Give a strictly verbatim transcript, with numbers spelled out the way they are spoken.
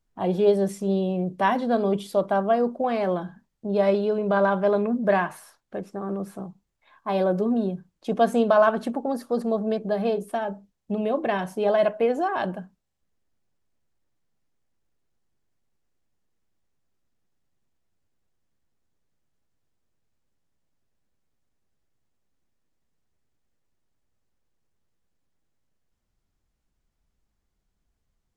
Às vezes, assim, tarde da noite só tava eu com ela. E aí eu embalava ela no braço, pra te dar uma noção. Aí ela dormia. Tipo assim, embalava tipo como se fosse o movimento da rede, sabe? No meu braço. E ela era pesada.